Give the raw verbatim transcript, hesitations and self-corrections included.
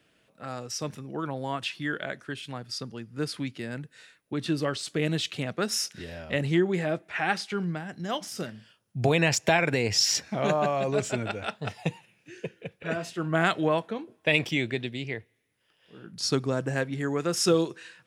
uh, something that we're going to launch here at Christian Life Assembly this weekend, which is our Spanish campus. Yeah. And here we have Pastor Matt Nelson. Buenas tardes. Oh, listen to that. Pastor Matt, welcome. Thank you. Good to be here. We're so glad to have you here with us. So